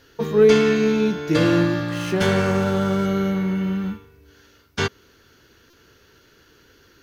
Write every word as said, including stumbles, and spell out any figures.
of redemption.